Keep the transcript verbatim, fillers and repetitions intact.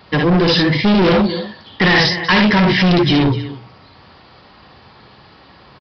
Segundo sencillo tras I Can Feel You.